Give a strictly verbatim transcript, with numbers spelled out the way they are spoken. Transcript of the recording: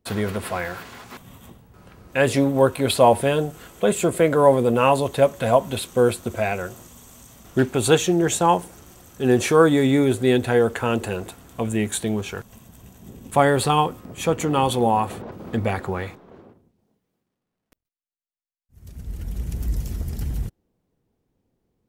of the fire. As you work yourself in, place your finger over the nozzle tip to help disperse the pattern. Reposition yourself and ensure you use the entire content of the extinguisher. Fire's out, shut your nozzle off, and back away.